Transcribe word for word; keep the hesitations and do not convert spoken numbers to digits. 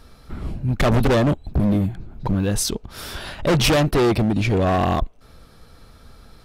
un capotreno, quindi come adesso, e gente che mi diceva